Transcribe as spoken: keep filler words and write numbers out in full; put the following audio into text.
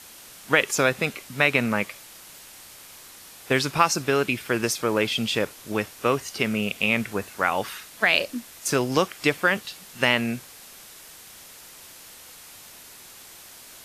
Right, so I think, Megan, like, there's a possibility for this relationship with both Timmy and with Ralph. Right. To look different than